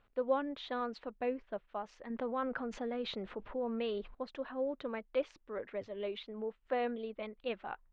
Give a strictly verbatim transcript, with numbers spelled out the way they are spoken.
The one chance for both of us, and the one consolation for poor me, was to hold to my desperate resolution more firmly than ever.